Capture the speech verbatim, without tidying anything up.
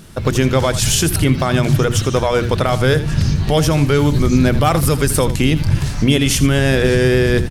Podziękować wszystkim paniom, które przygotowały potrawy. Poziom był bardzo wysoki. Mieliśmy